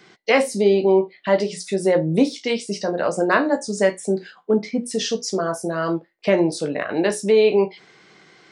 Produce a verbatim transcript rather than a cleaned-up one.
Deswegen halte ich es für sehr wichtig, sich damit auseinanderzusetzen und Hitzeschutzmaßnahmen kennenzulernen. Deswegen